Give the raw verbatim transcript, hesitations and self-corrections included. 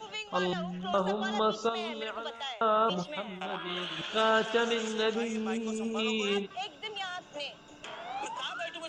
اللهم صل على محمد خاتم النبيين.